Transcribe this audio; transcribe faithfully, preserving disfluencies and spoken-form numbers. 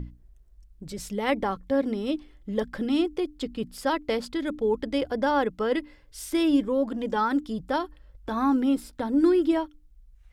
जिसलै डाक्टर ने लक्खनें ते चकित्सा टैस्ट रपोर्ट दे अधार पर स्हेई रोग निदान कीता तां में सटन्न होई गेआ।